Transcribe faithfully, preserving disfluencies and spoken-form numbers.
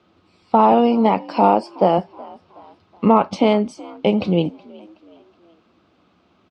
firing that caused the Montagnais inconvenience.